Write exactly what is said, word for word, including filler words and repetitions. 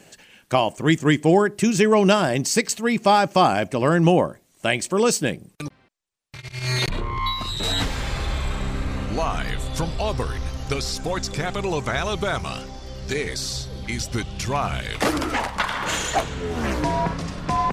Call three three four, two zero nine, six three five five to learn more. Thanks for listening. Live from Auburn, the sports capital of Alabama, this is The Drive.